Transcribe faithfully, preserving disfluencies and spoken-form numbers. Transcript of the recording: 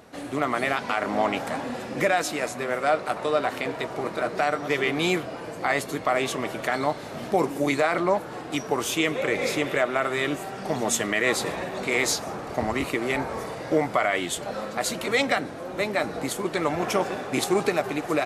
de una manera armónica. Gracias de verdad a toda la gente por tratar de venir a este paraíso mexicano, por cuidarlo y por siempre, siempre hablar de él como se merece, que es, como dije bien, un paraíso. Así que vengan, vengan, disfrútenlo mucho, disfruten la película